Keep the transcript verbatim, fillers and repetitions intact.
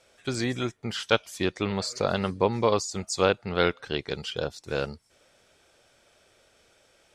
besiedelten Stadtviertel musste eine Bombe aus dem Zweiten Weltkrieg entschärft werden.